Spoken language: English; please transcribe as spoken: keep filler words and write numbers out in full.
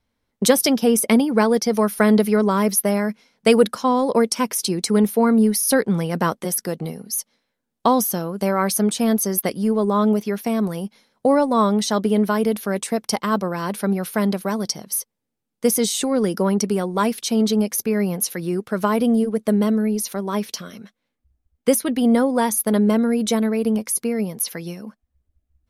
Just in case any relative or friend of your lives there, they would call or text you to inform you certainly about this good news. Also, there are some chances that you, along with your family, or along shall be invited for a trip to Aberrad from your friend of relatives. This is surely going to be a life-changing experience for you, providing you with the memories for lifetime. This would be no less than a memory-generating experience for you.